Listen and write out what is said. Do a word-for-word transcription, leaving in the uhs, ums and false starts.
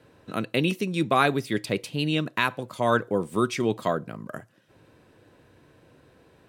on anything you buy with your Titanium Apple Card or virtual card number.